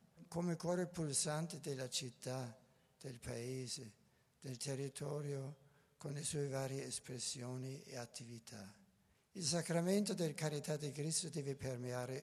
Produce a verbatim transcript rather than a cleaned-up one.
come cuore pulsante della città, del paese, del territorio, con le sue varie espressioni e attività. Il sacramento del Carità di Cristo deve permeare